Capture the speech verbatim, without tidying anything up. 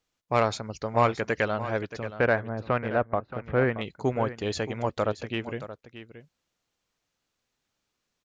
Varasemalt on valge tegelane hävitanud peremehe Sonny läpaka, fööni, kummuti ja isegi mootorrattakiivri.